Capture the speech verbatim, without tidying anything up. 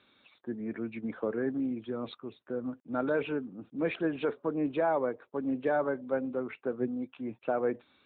z tymi ludźmi chorymi i w związku z tym należy myśleć, że w poniedziałek, w poniedziałek będą już te wyniki całej